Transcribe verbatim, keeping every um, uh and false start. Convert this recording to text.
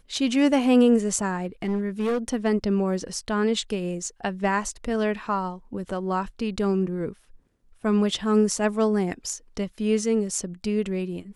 She drew the hangings aside and revealed to Ventimore's astonished gaze a vast pillared hall with a lofty domed roof, from which hung several lamps, diffusing a subdued radiance.